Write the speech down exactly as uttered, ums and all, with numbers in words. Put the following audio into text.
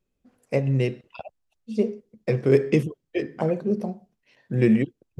Elle n'est pas figée. Elle peut évoluer avec le temps. Le lieu.